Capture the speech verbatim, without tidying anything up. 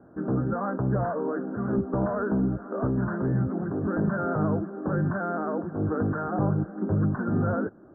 Night sky like shooting stars. I can really use a whisper right now, whisper right now, whisper right now. Can we pretend that